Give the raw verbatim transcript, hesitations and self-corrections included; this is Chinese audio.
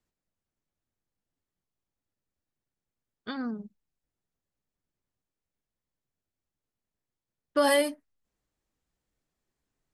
嗯，对，